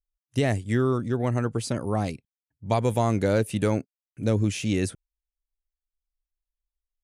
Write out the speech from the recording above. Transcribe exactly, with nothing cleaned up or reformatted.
Yeah, you're you're one hundred percent right. Baba Vanga, if you don't know who she is,